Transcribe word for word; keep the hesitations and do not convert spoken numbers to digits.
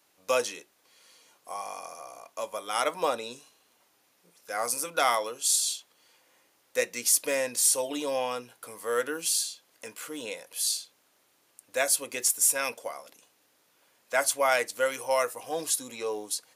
budget uh, of a lot of money, thousands of dollars, that they spend solely on converters and preamps. That's what gets the sound quality. That's why it's very hard for home studios